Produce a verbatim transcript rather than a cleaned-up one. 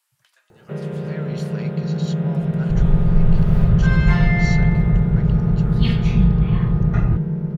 Mary's Lake is a small natural lake in which the second regulatory